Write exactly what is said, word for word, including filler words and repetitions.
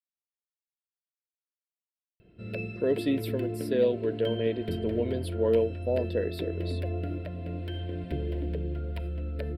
Proceeds from its sale were donated to the Women's Royal Voluntary Service.